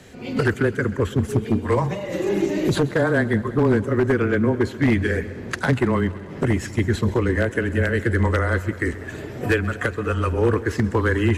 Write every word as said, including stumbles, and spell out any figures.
riflettere un po' sul futuro e cercare anche in qualche modo di intravedere le nuove sfide, anche i nuovi rischi che sono collegati alle dinamiche demografiche e del mercato del lavoro che si impoverisce.